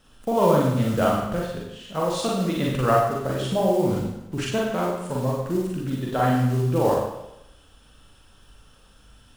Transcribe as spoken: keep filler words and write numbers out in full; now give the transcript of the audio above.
Following him down the passage, I was suddenly interrupted by a small woman who stepped out from what proved to be the dining room door.